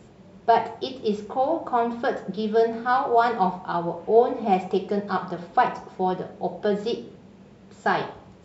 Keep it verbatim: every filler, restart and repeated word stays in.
but it is cold comfort given how one of our own has taken up the fight for the opposite side